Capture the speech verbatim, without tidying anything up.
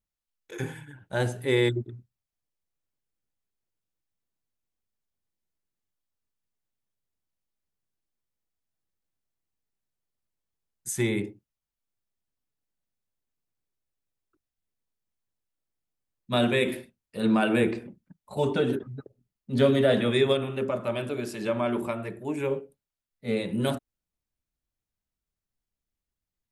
As- eh, sí, Malbec, el Malbec. Justo yo, yo, mira, yo vivo en un departamento que se llama Luján de Cuyo. Eh, no